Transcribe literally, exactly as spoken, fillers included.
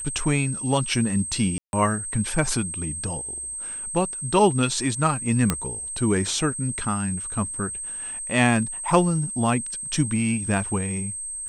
between luncheon and tea are confessedly dull, but dullness is not inimical to a certain kind of comfort, and Helen liked to be that way